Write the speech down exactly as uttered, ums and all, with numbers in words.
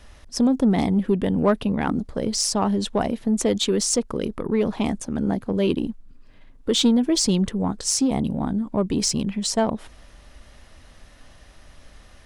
Some of the men who'd been working round the place saw his wife and said she was sickly but real handsome and like a lady, but she never seemed to want to see anyone or be seen herself.